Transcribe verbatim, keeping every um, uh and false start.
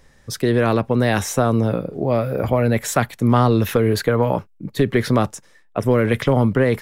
Och skriver alla på näsan och har en exakt mall för hur det ska vara. Typ liksom att, att våra reklambreak